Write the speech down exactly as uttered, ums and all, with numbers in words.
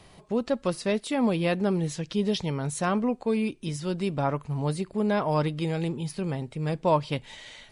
puta posvećujemo jednom nesvakidašnjem ansamblu koji izvodi baroknu muziku na originalnim instrumentima epohe.